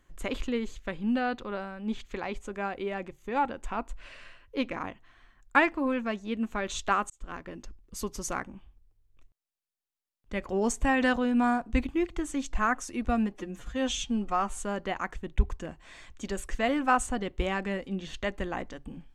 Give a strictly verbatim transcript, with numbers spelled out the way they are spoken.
tatsächlich verhindert oder nicht vielleicht sogar eher gefördert hat. Egal. Alkohol war jedenfalls staatstragend, sozusagen. Der Großteil der Römer begnügte sich tagsüber mit dem frischen Wasser der Aquädukte, die das Quellwasser der Berge in die Städte leiteten.